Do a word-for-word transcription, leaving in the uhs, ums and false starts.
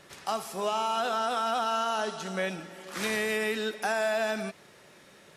أفواج من الأم